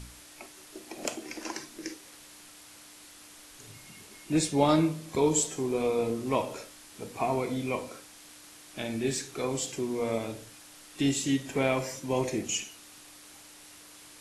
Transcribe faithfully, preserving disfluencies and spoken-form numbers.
This one goes to the lock, the power E lock, and this goes to uh, D C twelve voltage.